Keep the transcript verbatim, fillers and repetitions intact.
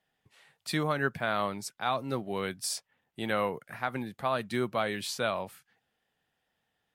two hundred pounds out in the woods, you know, having to probably do it by yourself.